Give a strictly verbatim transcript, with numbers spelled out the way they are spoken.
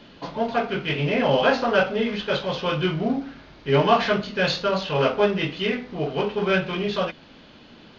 On contracte le périnée, on reste en apnée jusqu'à ce qu'on soit debout et on marche un petit instant sur la pointe des pieds pour retrouver un tonus en